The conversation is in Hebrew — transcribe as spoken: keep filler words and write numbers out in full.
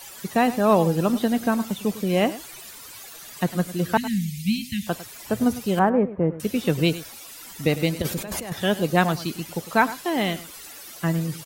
מפסיקה את האור, וזה לא משנה כמה חשוך יהיה, את מצליחה להביא, את קצת מזכירה לי את ציפי שביט, באינטרפרטציה אחרת לגמרי, שהיא כל כך, אני